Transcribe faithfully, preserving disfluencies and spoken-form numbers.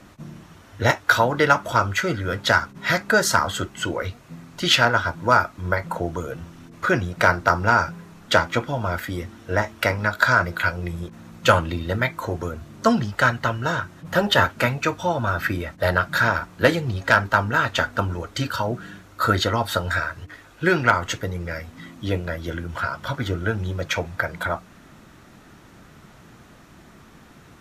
และเขาได้รับความช่วยเหลือจากแฮกเกอร์สาวสุดสวยที่ใช้รหัสว่าแม็กโคเบิร์นเพื่อหนีการตามล่าจากเจ้าพ่อมาเฟียและแก๊งนักฆ่าในครั้งนี้จอห์นลีและแม็กโคเบิร์นต้องหนีการตามล่าทั้งจากแก๊งเจ้าพ่อมาเฟียและนักฆ่าและยังหนีการตามล่าจากตำรวจที่เขาเคยจะรอบสังหารเรื่องราวจะเป็นยังไงยังไงอย่าลืมหาภาพยนตร์เรื่องนี้มาชมกันครับ